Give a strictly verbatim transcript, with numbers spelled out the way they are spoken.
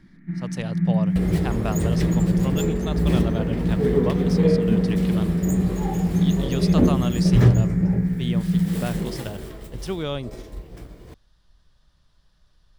så att säga ett par hemvändare som kommit från den internationella världen och kanske jobbar med så som du uttrycker, men just att analysera biofeedback och sådär, det tror jag inte